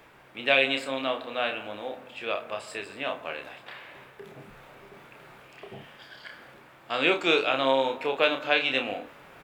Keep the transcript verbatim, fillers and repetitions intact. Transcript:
乱れにその名を唱える者を主は罰せずにはおかれない。あのよくあの教会の会議でも